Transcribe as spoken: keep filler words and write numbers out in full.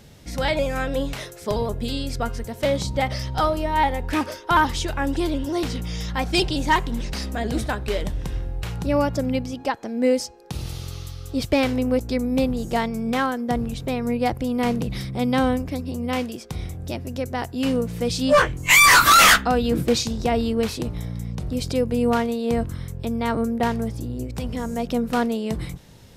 Sweating on me, full piece, box like a fish that, oh yeah, at a crowd, ah, sure, I'm getting laser. I think he's hacking, my loot's not good. Yo, what's up, noobsy, got the moose. You spam me with your minigun, now I'm done, you spam re get P ninety, and now I'm cranking nineties. Can't forget about you, fishy. Oh, you fishy, yeah, you wishy. You still be one of you, and now I'm done with you. You think I'm making fun of you.